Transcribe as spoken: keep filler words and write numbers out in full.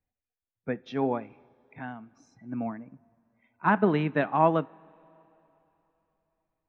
but joy comes in the morning. I believe that all of